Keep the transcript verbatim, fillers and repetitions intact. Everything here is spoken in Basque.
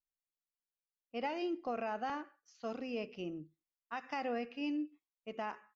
Eraginkorra da zorriekin, akaroekin eta